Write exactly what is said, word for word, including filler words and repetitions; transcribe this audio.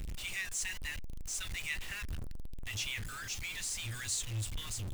She had said that something had happened, and she had urged me to see her as soon as possible.